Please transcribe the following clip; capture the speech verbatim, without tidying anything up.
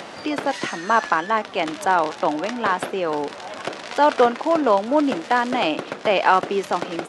ที่สัทธรรมาปานลาแก่นเจ้าตรงเว้งลาเซียวเจ้าโดนคู่หลงมู่หนิงต้านไหนแต่เอาปีสองเฮง